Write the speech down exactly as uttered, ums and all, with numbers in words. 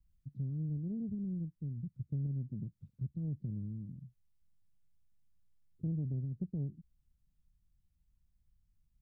저학년 일, 이, 삼 학년 때 막 그때만 해도 막 다 싸웠잖아. 근데 내가 그때